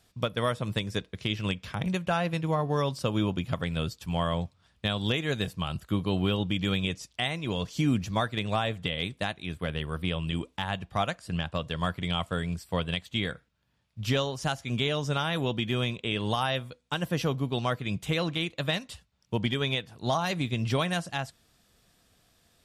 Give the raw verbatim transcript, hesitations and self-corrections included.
but there are some things that occasionally kind of dive into our world, so we will be covering those tomorrow. Now, later this month, Google will be doing its annual huge Marketing Live Day. That is where they reveal new ad products and map out their marketing offerings for the next year. Jill Saskin-Gales and I will be doing a live unofficial Google Marketing Tailgate event. We'll be doing it live. You can join us, ask